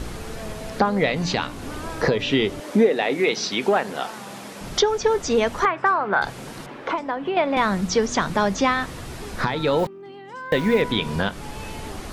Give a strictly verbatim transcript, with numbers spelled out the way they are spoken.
当然想，可是越来越习惯了。中秋节快到了，看到月亮就想到家，还有的月饼呢。